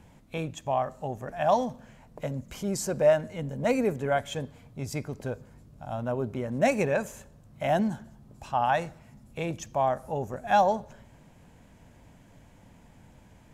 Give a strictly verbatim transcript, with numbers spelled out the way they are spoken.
h bar over L, and P sub n in the negative direction is equal to, uh, that would be a negative n pi h bar over L.